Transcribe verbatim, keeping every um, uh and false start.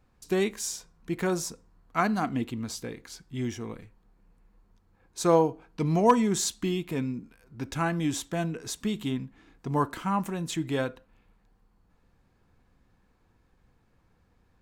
mistakes because I'm not making mistakes usually. So the more you speak and the time you spend speaking, the more confidence you get.